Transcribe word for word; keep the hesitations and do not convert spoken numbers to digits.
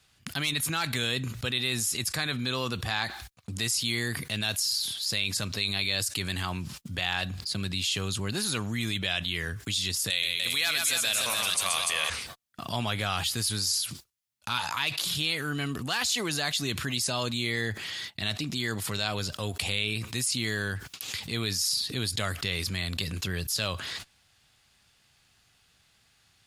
I mean, it's not good, but it is. It's kind of middle of the pack this year, and that's saying something, I guess, given how bad some of these shows were. This was a really bad year. We should just say if we haven't said that on the top yet. Oh my gosh, this was. I, I can't remember. Last year was actually a pretty solid year, and I think the year before that was okay. This year, it was it was dark days, man, getting through it. So